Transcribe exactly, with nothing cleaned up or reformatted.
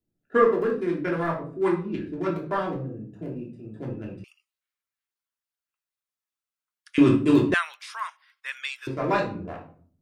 Critical race theory has been around for forty years. It wasn't a problem in twenty eighteen, twenty nineteen. It was, it was Donald Trump that made this a lightning rod.